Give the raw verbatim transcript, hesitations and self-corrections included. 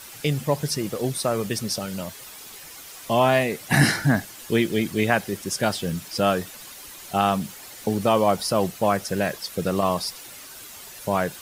in property, but also a business owner? I we, we, we had this discussion. So um, although I've sold buy-to-lets for the last five